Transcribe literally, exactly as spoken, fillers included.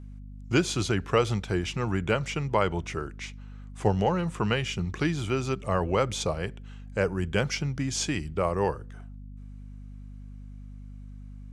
This is a presentation of Redemption Bible Church. For more information, please visit our website at redemption b c dot org.